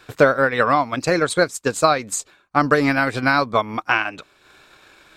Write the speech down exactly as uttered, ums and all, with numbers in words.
there earlier on when Taylor Swift decides I'm bringing out an album and